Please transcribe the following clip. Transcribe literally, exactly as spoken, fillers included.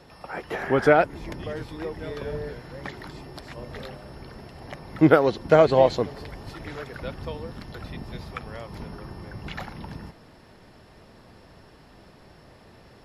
Right there. What's that? That was that was awesome. She'd be like a duck toller, but she'd just swim around.